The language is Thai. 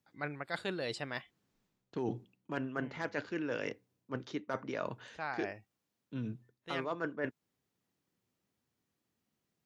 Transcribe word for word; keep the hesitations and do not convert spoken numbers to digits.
มันมันก็ขึ้นเลยใช่ไหมถูกมันมันแทบจะขึ้นเลยมันคิดแป๊บเดียวใช่อืมเอาว่ามันเป็น